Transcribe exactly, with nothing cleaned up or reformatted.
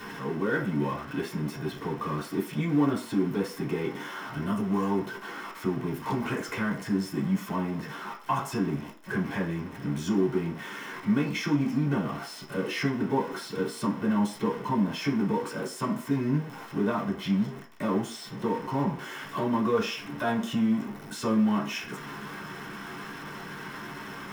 or wherever you are listening to this podcast, if you want us to investigate another world filled with complex characters that you find utterly compelling, absorbing, make sure you email us at shrinkthebox at something else dot com. That's shrinkthebox at something without the G else dot com. Oh my gosh, thank you so much